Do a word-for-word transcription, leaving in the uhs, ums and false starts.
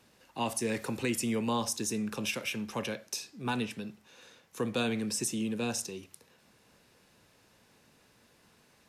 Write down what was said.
after completing your Masters in Construction Project Management from Birmingham City University.